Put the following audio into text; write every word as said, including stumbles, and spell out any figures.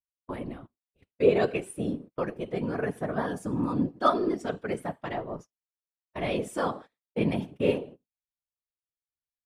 Bueno, espero que sí, porque tengo reservadas un montón de sorpresas para vos. Para eso tenés que